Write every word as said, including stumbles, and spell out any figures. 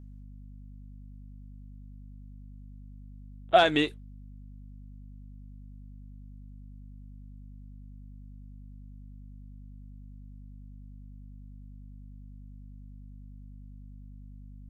Ah mais...